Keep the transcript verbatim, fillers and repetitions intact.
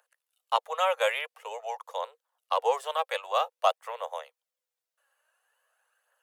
আপোনাৰ গাড়ীৰ ফ্লোৰবোৰ্ডখন আৱৰ্জনা পেলোৱা পাত্ৰ নহয়।